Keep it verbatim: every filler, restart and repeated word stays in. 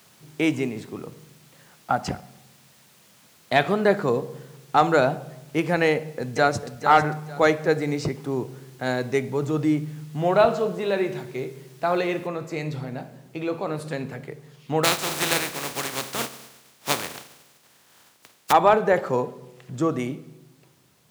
এই জিনিসগুলো। আচ্ছা, এখন দেখো আমরা এখানে জাস্ট আর কয়েকটা জিনিস একটু দেখব। যদি মোডালস অক্সিলারি থাকে তাহলে এর কোনো চেঞ্জ হয় না, এগুলো কনস্ট্যান্ট থাকে, মোডালস অক্সিলারির কোনো পরিবর্তন হবে না। আবার দেখো যদি